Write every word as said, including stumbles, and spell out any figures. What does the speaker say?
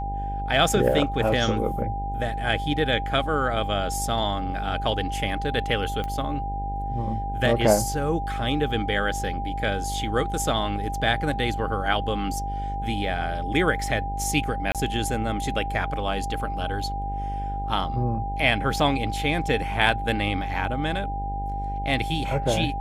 I also yeah, think with absolutely. him that uh, he did a cover of a song uh, called Enchanted, a Taylor Swift song, mm-hmm. that okay. is so kind of embarrassing because she wrote the song. It's back in the days where her albums, the uh, lyrics had secret messages in them. She'd like capitalize different letters. Um, mm. And her song Enchanted had the name Adam in it. And he, okay. she